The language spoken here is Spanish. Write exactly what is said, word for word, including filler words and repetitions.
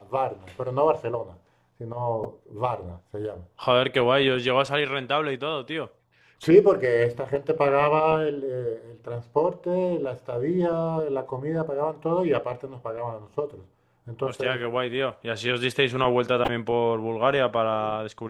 Varna, pero no Barcelona, sino Varna se llama. Joder, qué guay, os llegó a salir rentable y todo, tío. Sí, porque esta gente pagaba el, eh, el transporte, la estadía, la comida, pagaban todo y aparte nos pagaban a nosotros. Entonces, hostia, qué guay, tío. Y así os disteis una vuelta también por Bulgaria para descubrir